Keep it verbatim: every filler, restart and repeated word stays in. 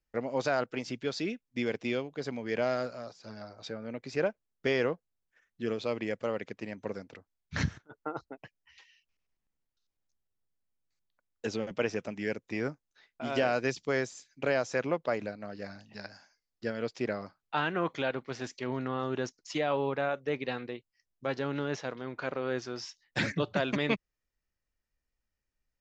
O sea, al principio sí, divertido que se moviera hacia, hacia donde uno quisiera, pero yo lo sabría para ver qué tenían por dentro. Eso me parecía tan divertido. Y Ah, ya después rehacerlo, paila, no, ya, ya, ya me los tiraba. ah, no, claro, pues es que uno a duras, si ahora de grande vaya uno a desarme un carro de esos totalmente